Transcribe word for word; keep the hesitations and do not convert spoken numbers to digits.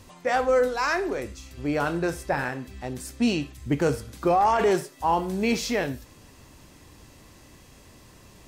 whatever language we understand and speak, because God is omniscient.